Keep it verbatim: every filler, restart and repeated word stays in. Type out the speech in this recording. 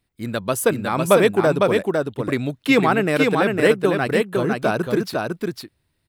இந்த பஸ்ஸ நம்பவே கூடாது போல. இப்படி முக்கியமான நேரத்துல பிரேக் டவுன் ஆகி கழுத்த அறுத்திருச்சு.